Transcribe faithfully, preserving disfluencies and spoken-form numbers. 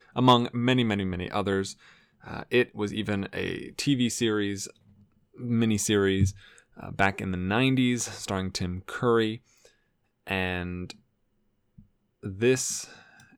among many, many, many others. Uh, it was even a T V series, miniseries, uh, back in the nineties, starring Tim Curry. And this